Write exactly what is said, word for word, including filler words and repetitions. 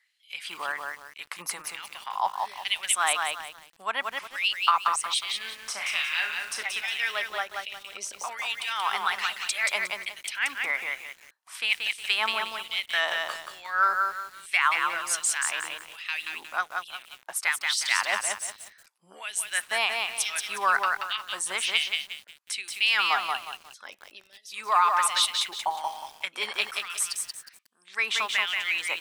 if you were consuming alcohol. And it was like, what a great opposition to have, to either like, like, like, or you don't, and like, like, and in the time period, Fam- the family unit, the core value of society, how you establish status, was the thing. So if you were opposition to family, like you were opposition to all. It didn't exist. Racial boundaries,